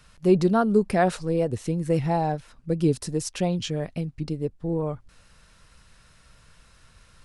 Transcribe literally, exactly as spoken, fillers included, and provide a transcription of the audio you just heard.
They do not look carefully at the things they have, but give to the stranger and pity the poor.